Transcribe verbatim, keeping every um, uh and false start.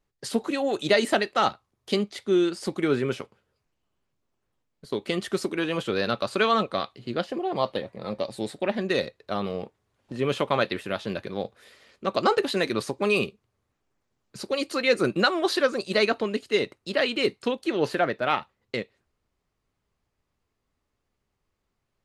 測量を依頼された建築測量事務所。そう、建築測量事務所で、なんかそれはなんか東村山あったりだっけな、なんかそう、そこら辺で、あの、事務所構えてる人らしいんだけど、なんかなんでか知らないけど、そこに、そこにとりあえず何も知らずに依頼が飛んできて、依頼で登記簿を調べたら、え、